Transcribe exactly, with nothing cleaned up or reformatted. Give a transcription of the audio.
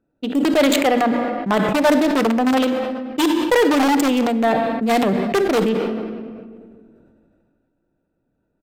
നികുതി പരിഷ്കരണം മധ്യവർഗ കുടുംബങ്ങളിൽ ഇത്ര ഗുണം ചെയ്യുമെന്ന് ഞാൻ ഒട്ടും പ്രതി